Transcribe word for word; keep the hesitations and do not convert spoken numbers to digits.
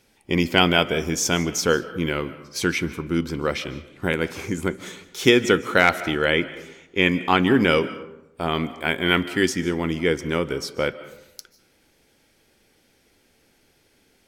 And he found out that his son would start, you know, searching for boobs in Russian, right? Like, he's like, kids are crafty, right? And on your note, um, and I'm curious either one of you guys know this, but